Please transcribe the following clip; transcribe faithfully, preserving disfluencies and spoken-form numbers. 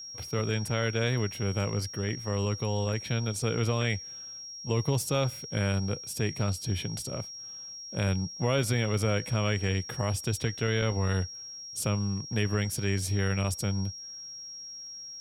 throughout the entire day, which I thought was great for a local election. And so it was only local stuff and state constitution stuff. And where I was doing it was a kind of like a cross district area where some neighboring cities here in Austin